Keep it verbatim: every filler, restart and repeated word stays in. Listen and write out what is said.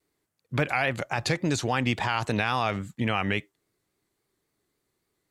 but I've, I've taken this windy path, and now I've, you know, I make